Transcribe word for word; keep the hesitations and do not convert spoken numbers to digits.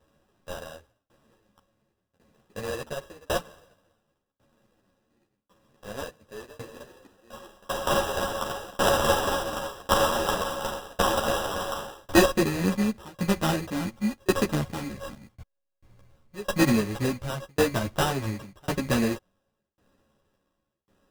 This video is made possible by Fiverr.